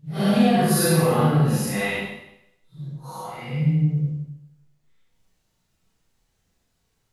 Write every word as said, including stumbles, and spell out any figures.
何やらそういうのがあるんですね。そっか、へぇ。